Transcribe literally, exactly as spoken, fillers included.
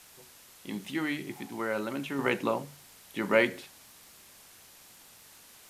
In theory, if it were elementary rate law, the rate